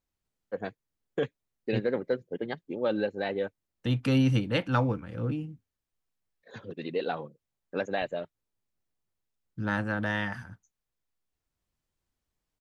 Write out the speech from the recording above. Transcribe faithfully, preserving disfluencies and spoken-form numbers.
Cho nên có thử cân nhắc chuyển qua Lazada chưa? Tiki thì dead lâu rồi mày ơi. Ừ, tự nhiên dead lâu rồi. Lazada là sao? Lazada hả?